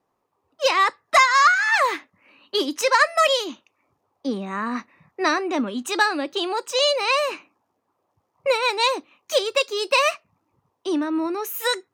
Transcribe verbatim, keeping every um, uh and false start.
やったー！一番乗り！いやー、なんでも一番は気持ちいいね。ねえねえ、聞いて聞いて。今ものすっ